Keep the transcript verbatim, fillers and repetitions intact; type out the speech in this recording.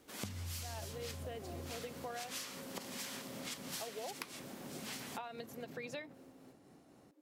that Liz said she's holding for us. A wolf? Um, it's in the freezer.